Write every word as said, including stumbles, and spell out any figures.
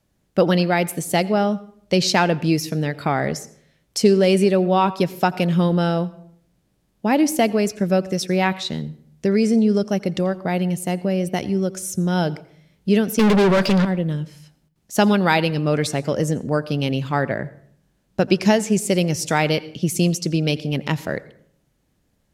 But when he rides the Segwell, they shout abuse from their cars. Too lazy to walk, you fucking homo. Why do Segways provoke this reaction? The reason you look like a dork riding a Segway is that you look smug. You don't seem to be working hard enough. Someone riding a motorcycle isn't working any harder. But because he's sitting astride it, he seems to be making an effort.